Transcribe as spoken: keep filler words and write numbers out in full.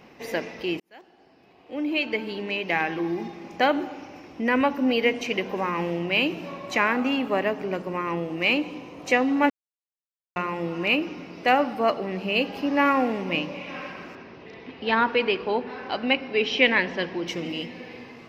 सबके सब उन्हें दही में डालूं, तब नमक मिर्च छिड़कवाऊँ मैं, चांदी वर्क लगवाऊँ मैं, चम्मच लगवाऊँ मैं, तब वह उन्हें खिलाऊँ मैं। यहाँ पे देखो, अब मैं क्वेश्चन आंसर पूछूंगी।